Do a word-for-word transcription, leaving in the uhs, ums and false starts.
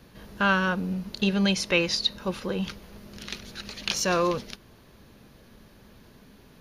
um, evenly spaced, hopefully. So